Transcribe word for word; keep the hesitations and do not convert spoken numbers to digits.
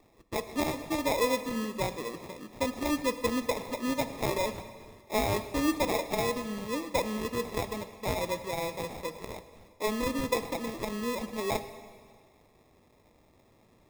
I can't say that it would be new revelation. Sometimes the things that hit me the hardest are things that I already knew that maybe haven't applied as well as I should have. Or maybe there's something a new intellect